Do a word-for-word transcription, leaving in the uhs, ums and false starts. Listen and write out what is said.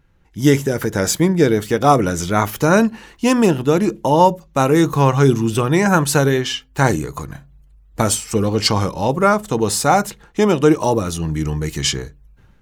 یک دفعه تصمیم گرفت که قبل از رفتن یه مقداری آب برای کارهای روزانه همسرش تهیه کنه. پس سراغ چاه آب رفت تا با سطل یه مقداری آب از اون بیرون بکشه.